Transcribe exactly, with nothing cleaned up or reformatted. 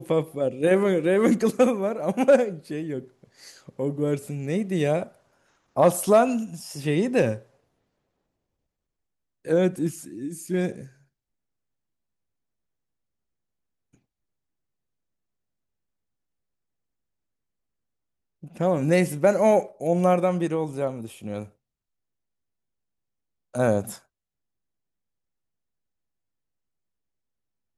Puff var. Raven, Ravenclaw var ama şey yok. Hogwarts'ın neydi ya? Aslan şeyi de. Evet is, ismi. Tamam neyse ben o onlardan biri olacağımı düşünüyorum. Evet.